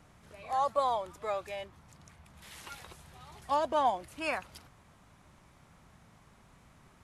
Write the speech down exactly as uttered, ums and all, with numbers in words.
All bones broken. All bones. Here.